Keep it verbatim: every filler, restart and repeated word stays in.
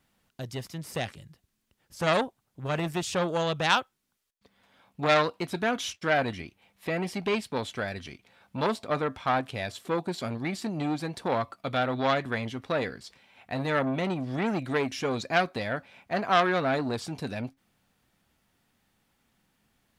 a distant second. So, what is this show all about? Well, it's about strategy, fantasy baseball strategy. Most other podcasts focus on recent news and talk about a wide range of players. And there are many really great shows out there, and Ariel and I listen to them.